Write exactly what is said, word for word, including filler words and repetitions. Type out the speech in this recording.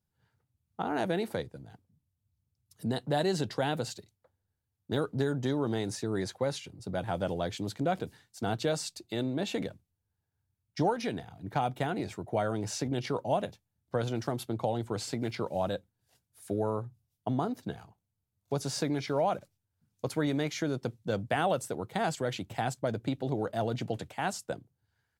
I don't have any faith in that. And that, that is a travesty. There, there do remain serious questions about how that election was conducted. It's not just in Michigan. Georgia now, in Cobb County, is requiring a signature audit. President Trump's been calling for a signature audit for a month now. What's a signature audit? That's where you make sure that the, the ballots that were cast were actually cast by the people who were eligible to cast them.